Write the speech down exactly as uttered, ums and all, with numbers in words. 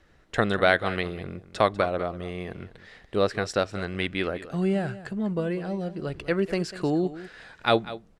turn their back on me and talk bad about me and do all this kind of stuff, and then me be like, oh yeah, come on buddy, I love you, like everything's cool. I